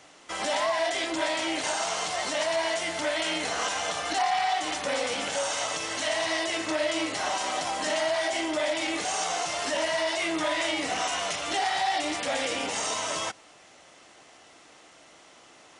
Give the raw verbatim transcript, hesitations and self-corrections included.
Let it rain, let it rain, let it rain, let it rain, let it rain, let it rain, let it rain.